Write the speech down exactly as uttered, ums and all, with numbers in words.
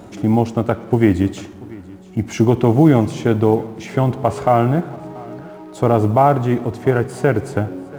jeśli można tak powiedzieć, i przygotowując się do świąt paschalnych, coraz bardziej otwierać serce